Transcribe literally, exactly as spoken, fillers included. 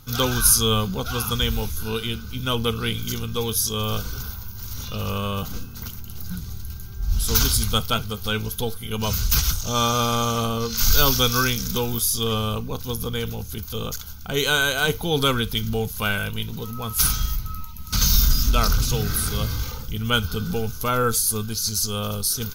those uh, what was the name of uh, in, in Elden Ring, even those uh, uh, so this is the attack that I was talking about. uh, Elden Ring, those uh, what was the name of it, uh, I, I, I called everything bonfire. I mean, it was once Dark Souls uh, invented bonfires, uh, this is a simple